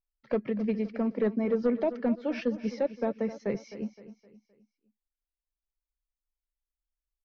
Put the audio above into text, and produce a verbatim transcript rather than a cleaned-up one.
предвидеть конкретный результат к концу шестьдесят пятой сессии.